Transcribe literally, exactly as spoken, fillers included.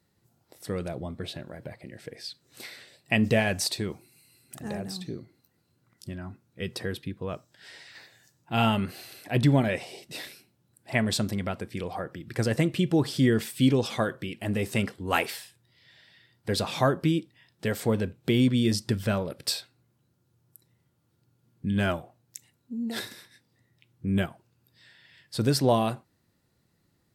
throw that one percent right back in your face. And dads too. And dads too. You know, it tears people up. Um, I do want to hammer something about the fetal heartbeat, because I think people hear fetal heartbeat and they think life. There's a heartbeat, therefore the baby is developed. No. No. No. So this law